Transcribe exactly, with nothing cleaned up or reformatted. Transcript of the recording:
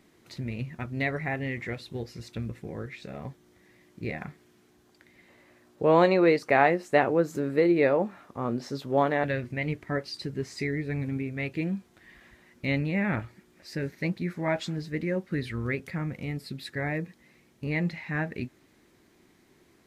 to me. I've never had an adjustable system before, so yeah. Well, anyways, guys, that was the video. Um, this is one out of many parts to this series I'm going to be making. And yeah, so thank you for watching this video. Please rate, comment, and subscribe. And have a